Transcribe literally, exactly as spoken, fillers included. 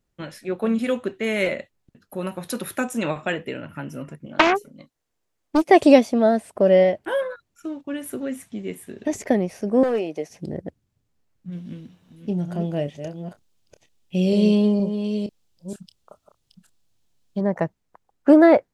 なんです。横に広くて、こうなんかちょっとふたつに分かれてるような感じの滝なんですよね。見た気がします、これ。そう、これすごい好きです。確かにすごいですね。うんうん、今考えると。へえー。え、なんか、国内、